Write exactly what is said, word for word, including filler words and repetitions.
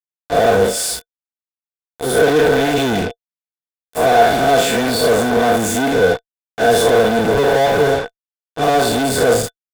horas. Os veio também falar que nós tivemos fazendo uma visita à escola de Europa, umas visitas